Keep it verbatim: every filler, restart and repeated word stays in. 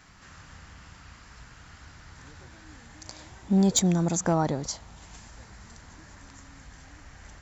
нечем нам разговаривать